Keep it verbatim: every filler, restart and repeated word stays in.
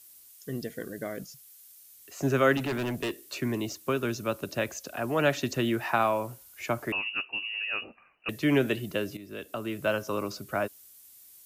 in different regards. Since I've already given a bit too many spoilers about the text, I won't actually tell you how Shocker. I do know that he does use it. I'll leave that as a little surprise.